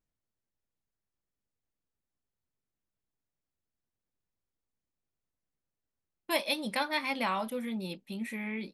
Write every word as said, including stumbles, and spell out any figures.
对，哎，你刚才还聊，就是你平时